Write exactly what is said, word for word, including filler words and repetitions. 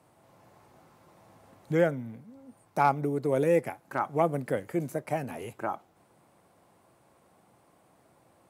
เรื่องตามดูตัวเลขอะว่ามันเกิดขึ้นสักแค่ไหนครับ